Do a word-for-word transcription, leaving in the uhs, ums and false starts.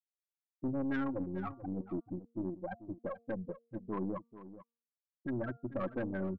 今天呢，我们要谈的主题是牙齿矫正的副作用。那牙齿矫正呢，